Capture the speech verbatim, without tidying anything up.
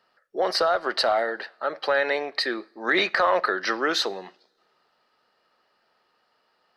Once I've retired, I'm planning to reconquer Jerusalem.